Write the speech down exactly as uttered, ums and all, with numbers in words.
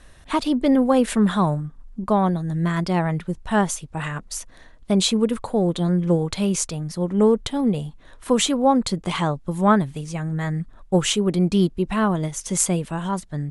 Had he been away from home, gone on the mad errand with Percy perhaps, then she would have called on Lord Hastings or Lord Tony, for she wanted the help of one of these young men, or she would indeed be powerless to save her husband.